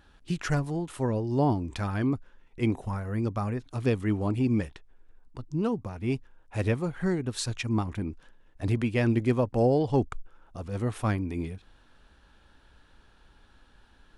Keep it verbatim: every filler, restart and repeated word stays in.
He traveled for a long time, inquiring about it of everyone he met, but nobody had ever heard of such a mountain, and he began to give up all hope of ever finding it.